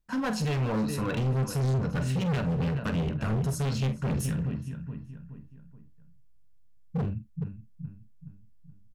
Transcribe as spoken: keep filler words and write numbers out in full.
田町でもその英語を通じるんだったらフィンランドがやっぱりダントツの G っぽいですよね。うん。